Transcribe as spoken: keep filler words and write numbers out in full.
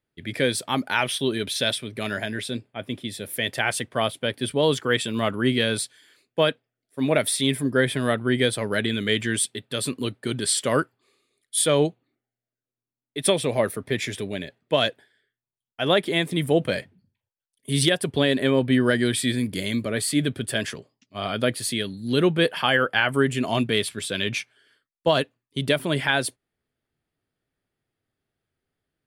because I'm absolutely obsessed with Gunnar Henderson. I think he's a fantastic prospect, as well as Grayson Rodriguez. But from what I've seen from Grayson Rodriguez already in the majors, it doesn't look good to start. So it's also hard for pitchers to win it. But I like Anthony Volpe. He's yet to play an M L B regular season game, but I see the potential. Uh, I'd like to see a little bit higher average and on-base percentage, but he definitely has